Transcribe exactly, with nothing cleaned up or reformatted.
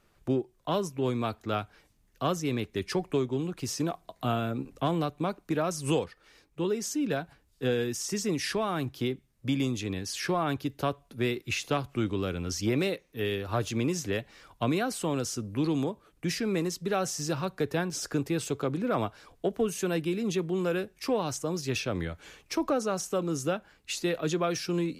Bu az doymakla, az yemekle çok doygunluk hissini e, anlatmak biraz zor. Dolayısıyla e, sizin şu anki bilinciniz, şu anki tat ve iştah duygularınız, yeme e, hacminizle ameliyat sonrası durumu düşünmeniz biraz sizi hakikaten sıkıntıya sokabilir, ama o pozisyona gelince bunları çoğu hastamız yaşamıyor. Çok az hastamızda işte acaba şunu